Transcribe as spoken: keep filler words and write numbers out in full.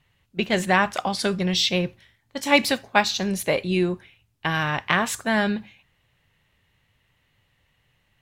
because that's also going to shape the types of questions that you uh, ask them